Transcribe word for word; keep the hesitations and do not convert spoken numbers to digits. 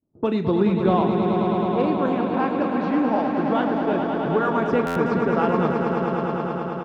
But he believed God. Abraham packed up his U-Haul. The driver said, where am I taking this? He said, I don't know.